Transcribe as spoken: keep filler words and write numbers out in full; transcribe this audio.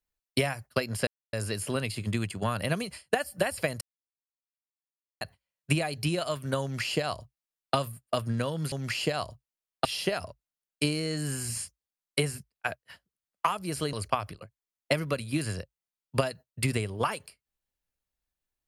Yeah, Clayton says it's Linux. You can do what you want. And I mean, that's that's fantastic. The idea of GNOME shell, of of GNOME's GNOME shell, shell is is uh, obviously is popular. Everybody uses it, but do they like